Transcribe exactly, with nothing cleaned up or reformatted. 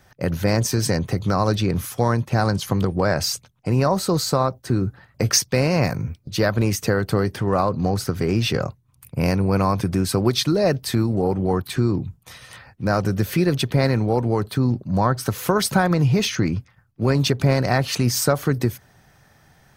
advances and technology and foreign talents from the West. And he also sought to expand Japanese territory throughout most of Asia and went on to do so, which led to World War Two. Now, the defeat of Japan in World War Two marks the first time in history when Japan actually suffered defeat